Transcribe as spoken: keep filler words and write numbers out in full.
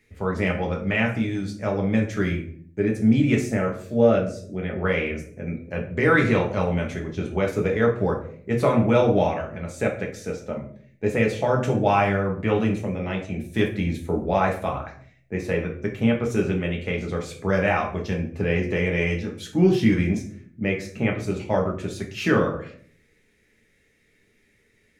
For example, that Matthews Elementary, that its media center floods when it rains. And at Berry Hill Elementary, which is west of the airport, it's on well water and a septic system. They say it's hard to wire buildings from the nineteen fifties for Wi-Fi. They say that the campuses in many cases are spread out, which in today's day and age of school shootings makes campuses harder to secure.